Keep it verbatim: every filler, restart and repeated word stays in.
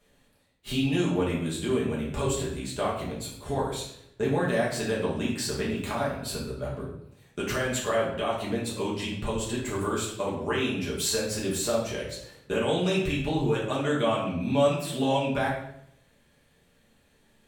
He knew what he was doing when he posted these documents, of course. They weren't accidental leaks of any kind, said the member. The transcribed documents O G posted traversed a range of sensitive subjects that only people who had undergone months-long back